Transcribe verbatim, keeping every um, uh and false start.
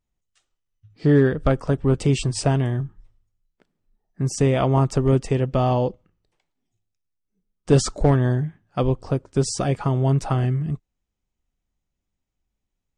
Here, if I click rotation center and say I want to rotate about this corner, I will click this icon one time and